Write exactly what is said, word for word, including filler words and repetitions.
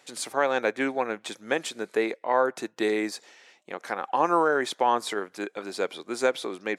In Safariland, I do want to just mention that they are today's, you know, kind of honorary sponsor of, the, of this episode. This episode was made